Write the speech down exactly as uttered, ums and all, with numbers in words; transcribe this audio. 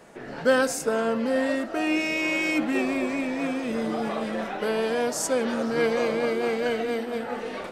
Bésame, baby, bésame.